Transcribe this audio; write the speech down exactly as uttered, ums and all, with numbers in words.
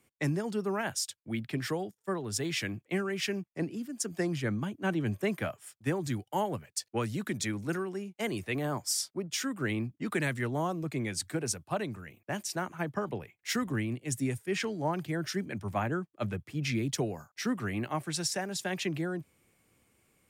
and they'll do the rest. Weed control, fertilization, aeration, and even some things you might not even think of. They'll do all of it, while you can do literally anything else. With TruGreen, you can have your lawn looking as good as a putting green. That's not hyperbole. TruGreen is the official lawn care treatment provider of the P G A Tour. TruGreen offers a satisfaction guarantee.